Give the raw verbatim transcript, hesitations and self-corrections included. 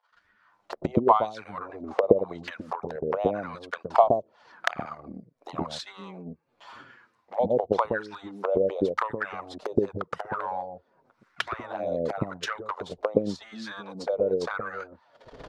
to be a buy has been an incredible weekend for their brand. I know it's been tough, um, you know, seeing multiple players leave for F B S programs, kids hit the portal, playing a kind of a joke of a spring season, et cetera, et cetera.